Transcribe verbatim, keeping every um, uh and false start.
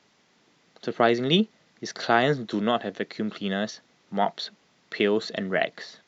surprisingly his clients do not have vacuum cleaners mops pails and rags